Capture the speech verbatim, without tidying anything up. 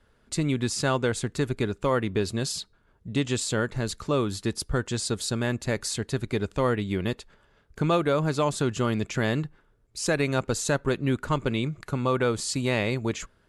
continue to sell their certificate authority business. DigiCert has closed its purchase of Symantec's certificate authority unit. Comodo has also joined the trend, setting up a separate new company, Comodo C A, which